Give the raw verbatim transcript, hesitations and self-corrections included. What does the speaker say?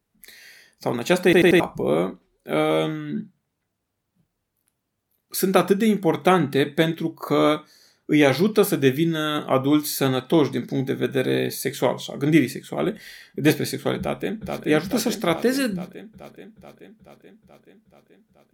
sau în această etapă um, sunt atât de importante pentru că îi ajută să devină adulți sănătoși din punct de vedere sexual sau gândirii sexuale, despre sexualitate. Îi ajută să-și trateze